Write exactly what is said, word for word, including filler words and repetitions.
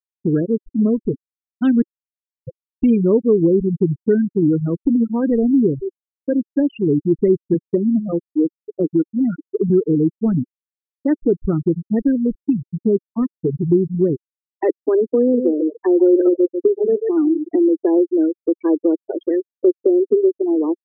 Threat of smoking. I'm being overweight and concerned for your health can be hard at any age, but especially if you face the same health risks as your parents in your early twenties. That's what prompted Heather Lafitte to take action to lose weight. At twenty-four years old, I weighed over three hundred pounds and was diagnosed with high blood pressure, the same condition I lost